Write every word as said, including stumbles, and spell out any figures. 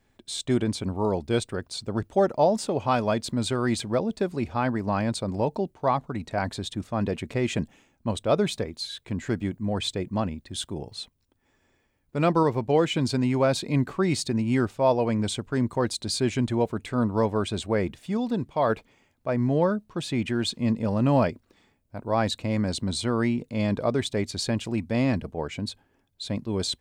students in rural districts. The report also highlights Missouri's relatively high reliance on local property taxes to fund education. Most other states contribute more state money to schools. The number of abortions in the U S increased in the year following the Supreme Court's decision to overturn Roe v. Wade, fueled in part by more procedures in Illinois. That rise came as Missouri and other states essentially banned abortions. Saint Louis